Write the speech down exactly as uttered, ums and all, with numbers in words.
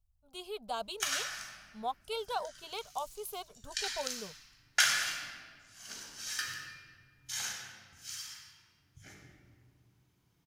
জবাবদিহির দাবি নিয়ে মক্কেলটা উকিলের অফিসের ঢুকে পড়ল।